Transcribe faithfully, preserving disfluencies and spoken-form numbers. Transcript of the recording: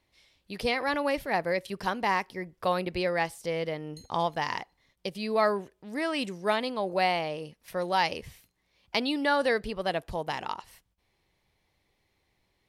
You can't run away forever. If you come back, you're going to be arrested and all of that. If you are really running away for life, and you know there are people that have pulled that off.